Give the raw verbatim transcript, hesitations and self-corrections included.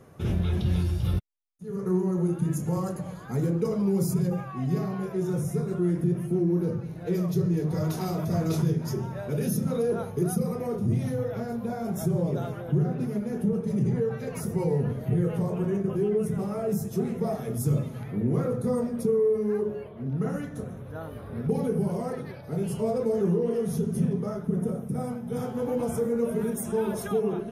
Here at the Royal Wilkins Park, and you don't know, say, yam is a celebrated food in Jamaica and all kind of things. Additionally, it's all about here and dancehall, branding and networking here Expo. Here corporate interviews by Street Vibes. Welcome to Merrick Boulevard, and it's all about the Royal Chateau Banquet. Thank God, my mama said enough in this school.